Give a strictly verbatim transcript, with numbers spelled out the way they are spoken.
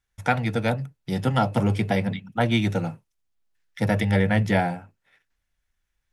kan gitu kan, ya itu nggak perlu kita ingat-ingat lagi gitu loh, kita tinggalin aja.